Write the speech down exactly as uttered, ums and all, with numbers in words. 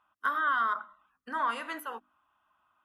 Ah, no, io pensavo.